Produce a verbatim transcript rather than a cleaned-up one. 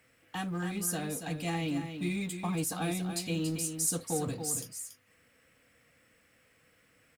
Amoruso, again, booed by his own team's supporters.